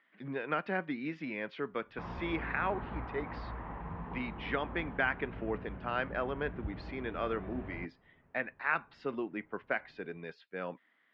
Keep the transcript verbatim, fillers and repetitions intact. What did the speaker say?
N- not to have the easy answer, but to see how he takes the jumping back and forth in time element that we've seen in other movies and absolutely perfects it in this film.